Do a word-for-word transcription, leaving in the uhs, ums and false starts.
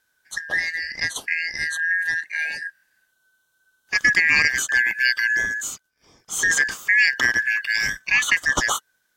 Season three got a new guy, also features